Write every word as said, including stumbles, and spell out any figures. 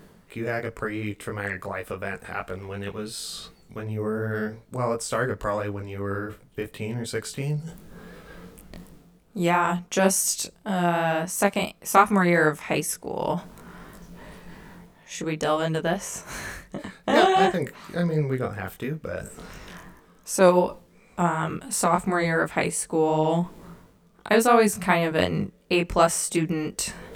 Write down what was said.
You had a pretty traumatic life event happen when it was, when you were, well, it started probably when you were fifteen or sixteen. Yeah, just uh, second, sophomore year of high school. Should we delve into this? Yeah, I think, I mean, we don't have to, but. So, um, sophomore year of high school, I was always kind of an A-plus student.